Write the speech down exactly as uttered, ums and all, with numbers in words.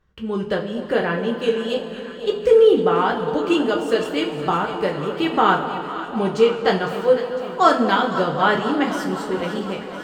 ملتوی کرانے کے لیے اتنی بار بکنگ افسر سے بات کرنے کے بعد مجھے تنفر اور ناگواری محسوس ہو رہی ہے۔